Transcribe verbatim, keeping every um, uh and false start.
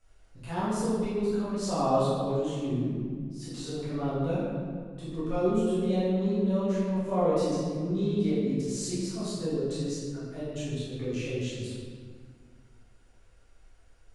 The Council of People's Commissars orders you, Citizen Commander, to propose to the enemy military authorities immediately to cease hostilities and enter into negotiations.